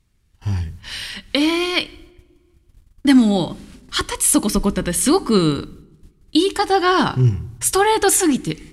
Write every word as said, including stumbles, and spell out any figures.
はい。えー、でも二十歳そこそこって私すごく言い方がストレートすぎて